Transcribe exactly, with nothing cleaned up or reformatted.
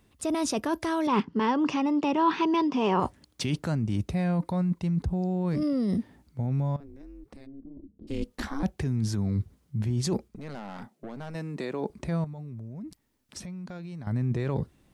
cho nên sẽ có câu là 마음 가는 대로 하면 돼요. Chỉ cần đi theo con tim thôi. Ừ. 뭐뭐는 대로 khá thường dùng. ví dụ như là 원하는 대로 theo mong muốn, 생각이 나는 대로